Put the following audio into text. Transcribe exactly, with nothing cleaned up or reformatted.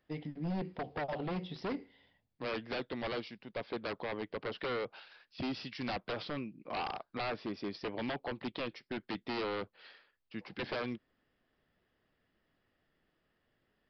avec lui pour parler, tu sais. Ouais, exactement, là je suis tout à fait d'accord avec toi parce que si, si tu n'as personne, ah, là c'est c'est c'est vraiment compliqué, tu peux péter, euh, tu, tu peux faire une